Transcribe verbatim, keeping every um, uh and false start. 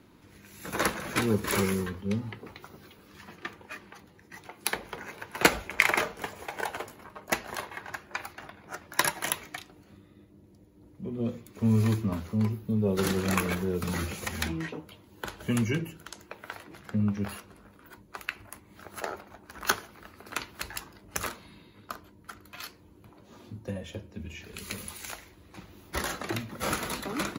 Evet oldu. Bu da kunjutla. Kunjutla da Azərbaycan dilində yazılmış. Küncüt. Küncüt. Dəhşətli bir şeydir.